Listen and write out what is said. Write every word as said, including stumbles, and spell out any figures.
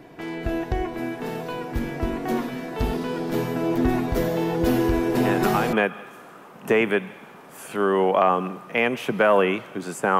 And I met David through um, Ann Schabelli, who's a sound